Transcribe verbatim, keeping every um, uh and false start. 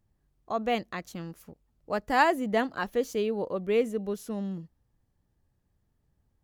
ɔbɛn akyemfo. Wɔtaa dzi dɛm afahyɛ yi wɔ Obrɛdzi bosom mu.